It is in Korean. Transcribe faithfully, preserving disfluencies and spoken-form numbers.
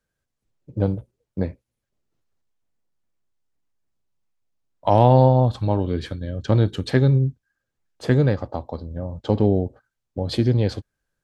연, 네. 아, 정말 오래되셨네요. 저는 좀 최근, 최근에 갔다 왔거든요. 저도 뭐 시드니에서